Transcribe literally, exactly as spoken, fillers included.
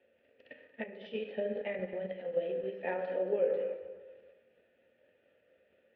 And she turned and went away without a word.